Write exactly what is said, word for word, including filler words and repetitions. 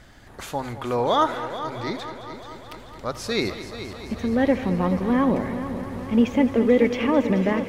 Von Gloa? Indeed. Let's see. It's a letter from Von Glower, and he sent the Ritter talisman back